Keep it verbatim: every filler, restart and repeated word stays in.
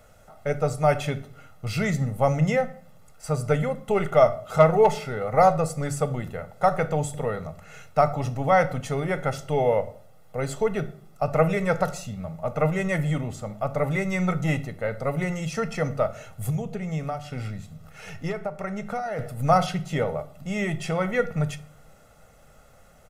Это значит, жизнь во мне создает только хорошие, радостные события. Как это устроено? Так уж бывает у человека, что происходит отравление токсином, отравление вирусом, отравление энергетикой, отравление еще чем-то внутренней нашей жизни. И это проникает в наше тело. И человек начинает